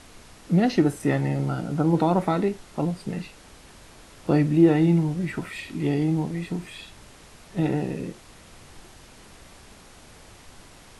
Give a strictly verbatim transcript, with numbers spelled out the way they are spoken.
ماشي، بس يعني ما ده المتعارف عليه، خلاص ماشي. طيب ليه عين وما بيشوفش، ليه عين وما بيشوفش. آه